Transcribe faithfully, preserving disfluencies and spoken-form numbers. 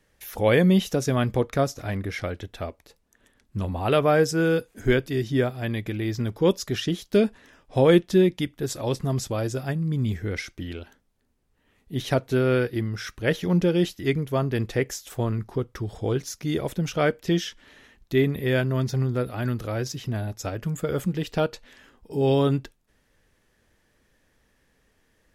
Ich freue mich, dass ihr meinen Podcast eingeschaltet habt. Normalerweise hört ihr hier eine gelesene Kurzgeschichte. Heute gibt es ausnahmsweise ein Mini-Hörspiel. Ich hatte im Sprechunterricht irgendwann den Text von Kurt Tucholsky auf dem Schreibtisch, den er neunzehnhunderteinunddreißig in einer Zeitung veröffentlicht hat. Und